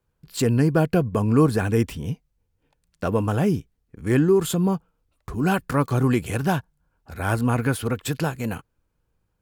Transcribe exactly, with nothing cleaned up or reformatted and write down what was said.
चेन्नईबाट बङ्गलोर जाँदै थिएँ तब मलाई वेल्लोरसम्म ठुला ट्रकहरूले घेर्दा राजमार्ग सुरक्षित लागेन।